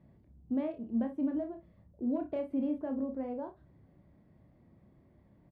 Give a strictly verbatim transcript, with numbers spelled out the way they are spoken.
मैं बस मतलब वो टेस्ट सीरीज का ग्रुप रहेगा।